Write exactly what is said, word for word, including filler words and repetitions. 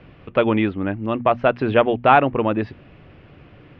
protagonismo, né? No ano passado vocês já voltaram para uma decisão